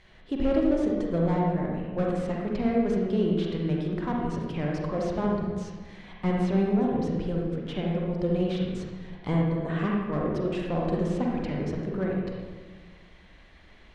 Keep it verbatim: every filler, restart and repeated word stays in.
He paid a visit to the library, where the secretary was engaged in making copies of Kara's correspondence, answering letters appealing for charitable donations, and in the hack words which fall to the secretaries of the great.